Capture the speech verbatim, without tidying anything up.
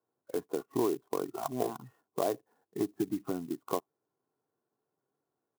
ester fluids, for example, yeah. right? It's a different viscosity.